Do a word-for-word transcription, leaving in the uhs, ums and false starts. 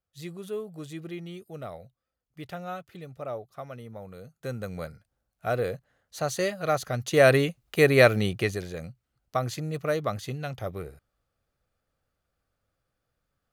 जिगुजौ गुजिब्रै नि उनाव, बिथाङा फिल्मफोराव खामानि मावनो दोनदोंमोन आरो सासे राजखान्थियारि केरियारनि गेजेरजों बांसिननिफ्राय बांसिन नांथाबो।